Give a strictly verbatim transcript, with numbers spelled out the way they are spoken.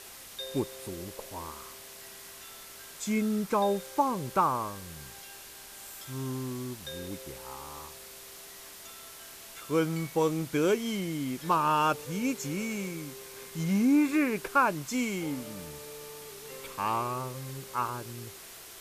不足夸。今朝放荡思无涯，春风得意马蹄疾，一日看尽长安